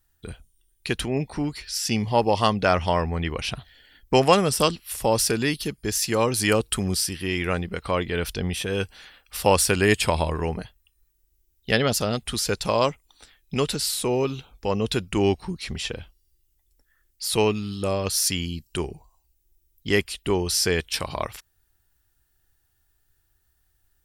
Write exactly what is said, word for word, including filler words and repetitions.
که تو اون کوک سیم‌ها با هم در هارمونی باشن. به عنوان مثال فاصله‌ای که بسیار زیاد تو موسیقی ایرانی به کار گرفته میشه فاصله چهار رومه. یعنی مثلا تو ستار نوت سول با نوت دو کوک میشه. سول لا سی دو. یک دو سه چهار.